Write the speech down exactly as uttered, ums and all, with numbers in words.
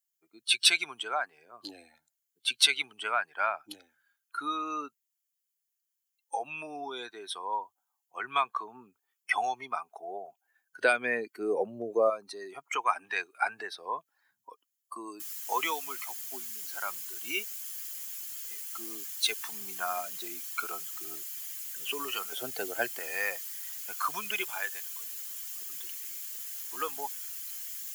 그 직책이 문제가 아니에요. 네. 직책이 문제가 아니라 네. 그 업무에 대해서 얼만큼 경험이 많고 그 다음에 그 업무가 이제 협조가 안 돼, 안 돼서 그 어려움을 겪고 있는 사람들이 그 제품이나 이제 그런 그 솔루션을 선택을 할 때 그분들이 봐야 되는 거예요. 그분들이 물론 뭐